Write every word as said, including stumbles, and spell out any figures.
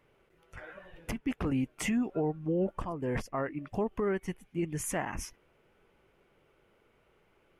Typically two or more colors are incorporated in the sets.